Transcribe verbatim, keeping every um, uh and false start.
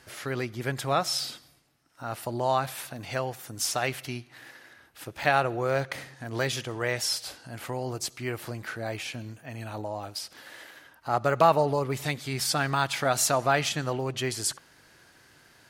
freely given to us uh, for life and health and safety, for power to work and leisure to rest, and for all that's beautiful in creation and in our lives. Uh, but above all, Lord, we thank you so much for our salvation in the Lord Jesus.